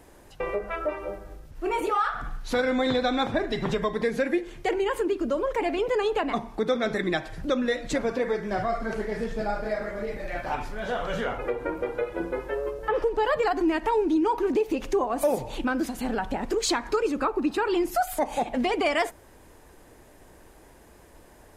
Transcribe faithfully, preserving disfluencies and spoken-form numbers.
Bună ziua! Să rămâinile, doamna Ferdi, cu ce vă putem servi? Terminați întâi cu domnul care a venit înaintea mea. Oh, cu domnul am terminat. Domnule, ce vă trebuie dumneavoastră se găsește la a treia prăvălie pe dreapta? Bună ziua, bună ziua! Am cumpărat de la dumneata un binoclu defectuos. Oh. M-am dus aseară la teatru și actorii jucau cu picioarele în sus. Oh, oh. Vede răs...